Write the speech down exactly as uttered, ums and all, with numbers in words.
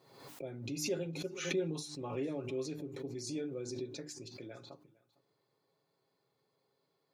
Beim diesjährigen Krippenspiel mussten Maria und Josef improvisieren, weil sie den Text nicht gelernt hatten.